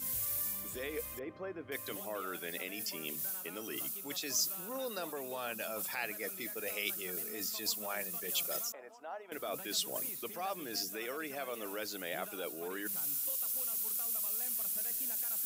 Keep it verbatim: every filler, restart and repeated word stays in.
They they play the victim harder than any team in the league. Which is rule number one of how to get people to hate you, is just whine and bitch about stuff. And it's not even about this one. The problem is, is they already have on the resume after that Warrior